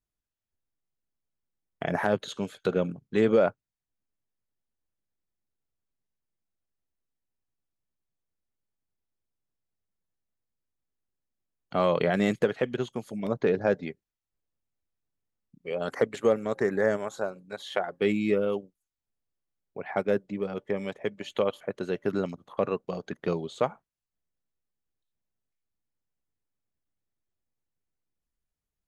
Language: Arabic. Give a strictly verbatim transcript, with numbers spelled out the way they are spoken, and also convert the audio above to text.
يعني حابب تسكن في التجمع ليه بقى؟ اه يعني انت بتحب تسكن في المناطق الهاديه، يعني ما تحبش بقى المناطق اللي هي مثلا ناس شعبيه و- والحاجات دي بقى كده، ما تحبش تقعد في حته زي كده لما تتخرج بقى وتتجوز، صح؟